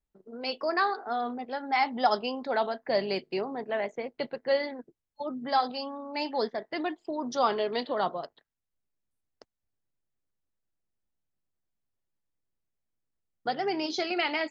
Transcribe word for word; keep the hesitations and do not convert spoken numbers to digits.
मेरे को ना अ, मतलब मैं ब्लॉगिंग थोड़ा बहुत कर लेती हूँ, मतलब ऐसे टिपिकल फूड ब्लॉगिंग नहीं बोल सकते, बट फूड जॉनर में थोड़ा बहुत। मतलब इनिशियली मैंने